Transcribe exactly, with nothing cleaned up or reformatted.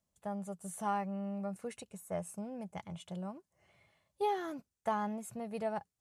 dann sozusagen beim Frühstück gesessen mit der Einstellung. Ja, und dann ist mir wieder